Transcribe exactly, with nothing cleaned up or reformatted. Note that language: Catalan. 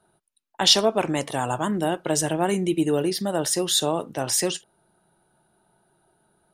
Això va permetre a la banda preservar l'individualisme del seu so dels seus primers discs.